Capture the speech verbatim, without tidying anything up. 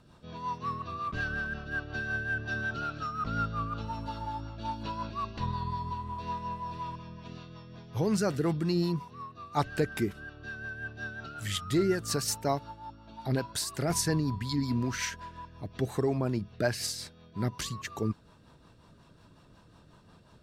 Honza Drobný a Teky. Vždy je cesta a neb ztracený bílý muž a pochroumaný pes napříč kon.